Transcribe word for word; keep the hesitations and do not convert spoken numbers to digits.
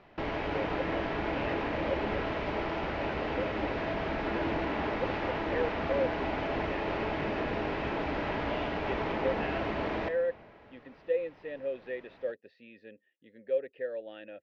Eric, you can stay in San Jose to start the season. You can go to Carolina.